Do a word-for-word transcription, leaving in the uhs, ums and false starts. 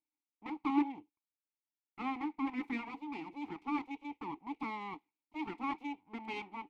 น้ำตาลเออน้ำตาลเอาเฟลไว้ที่ไหนที่ขอโทษที่ที่ตรวจไม่เจอที่ขอโทษที่ดำเนิน